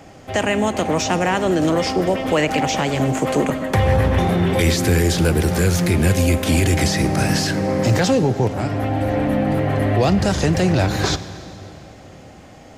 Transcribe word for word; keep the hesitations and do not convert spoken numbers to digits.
Terremotos los habrá, donde no los hubo puede que los haya en un futuro. Esta es la verdad que nadie quiere que sepas. En caso de que ocurra, ¿cuánta gente hay en Lajes?